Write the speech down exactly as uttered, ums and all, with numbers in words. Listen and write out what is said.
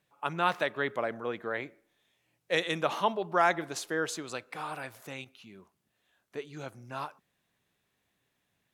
I'm not that great, but I'm really great. And, and the humble brag of this Pharisee was like, God, I thank you that you have not